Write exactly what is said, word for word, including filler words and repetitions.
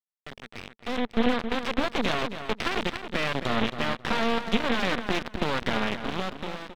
And, you know, nothing else, to kind of expand on it. Now, Kyle, you and I are big floor guys. I love